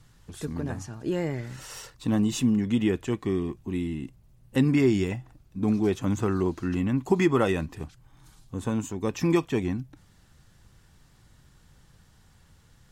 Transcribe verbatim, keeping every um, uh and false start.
듣고 나서. 예. 지난 이십육 일이었죠. 그 우리 엔비에이의 농구의 전설로 불리는 코비 브라이언트 선수가 충격적인